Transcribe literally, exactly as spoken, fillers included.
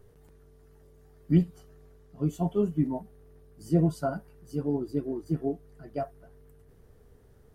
huit rue Santos Dumont, zéro cinq, zéro zéro zéro à Gap